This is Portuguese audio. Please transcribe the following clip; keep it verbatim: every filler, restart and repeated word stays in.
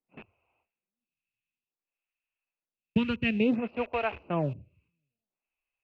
quando até mesmo o seu coração